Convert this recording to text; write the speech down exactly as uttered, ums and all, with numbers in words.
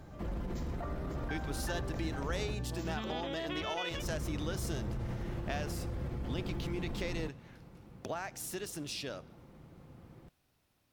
Booth was said to be enraged in that moment in the audience as he listened, as Lincoln communicated black citizenship